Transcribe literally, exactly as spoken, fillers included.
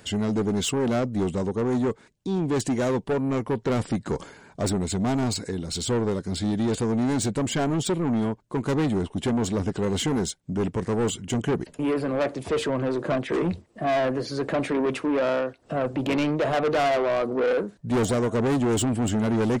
Nacional de Venezuela, Diosdado Cabello, investigado por narcotráfico. Hace unas semanas, el asesor de la Cancillería estadounidense, Tom Shannon, se reunió con Cabello. Escuchemos las declaraciones del portavoz John Kirby. He is an elected official in his country. Uh, this is a country which we are uh, beginning to have a dialogue with. Diosdado Cabello es un funcionario electo